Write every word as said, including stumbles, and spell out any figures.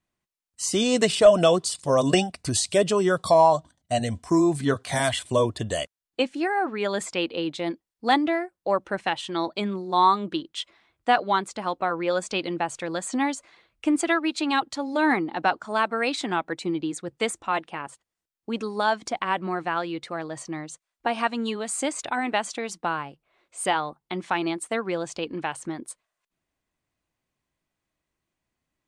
See the show notes for a link to schedule your call and improve your cash flow today. If you're a real estate agent, lender, or professional in Long Beach that wants to help our real estate investor listeners, consider reaching out to learn about collaboration opportunities with this podcast. We'd love to add more value to our listeners by having you assist our investors buy, sell, and finance their real estate investments.